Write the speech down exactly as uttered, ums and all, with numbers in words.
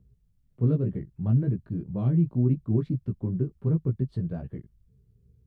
புலவர்கள் மன்னருக்கு வாழி கூறி கோஷித்துக் கொண்டு புறப்பட்டுச் சென்றார்கள்.